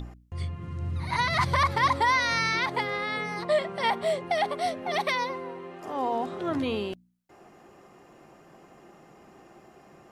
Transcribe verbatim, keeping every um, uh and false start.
Oh, honey.